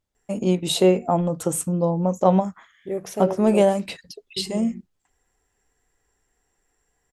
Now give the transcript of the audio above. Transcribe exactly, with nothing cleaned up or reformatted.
İyi bir şey anlatasım da olmaz ama Yok, sen aklıma anlat. gelen kötü bir şey.